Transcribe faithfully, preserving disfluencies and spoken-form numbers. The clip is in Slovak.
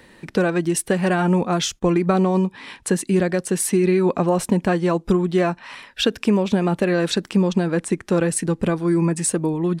ktorá vedie z Teheránu až po Libanon, cez Irak a cez Sýriu a vlastne tadiaľ prúdia všetky možné materiály, všetky možné veci, ktoré si dopravujú medzi sebou ľudí.